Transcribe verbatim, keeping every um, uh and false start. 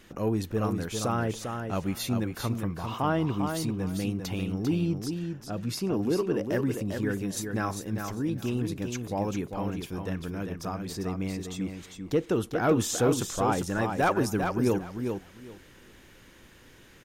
always been always on their been side. On their side. Uh, we've seen uh, them we've come, seen from, them behind. come from behind. We've seen them we've maintain, them maintain leads. leads. Uh, we've seen uh, a little bit of everything, everything here against here now in three games against games quality against opponents for the Denver Nuggets. Obviously, they managed to get those. I was so surprised, and I, that was the real.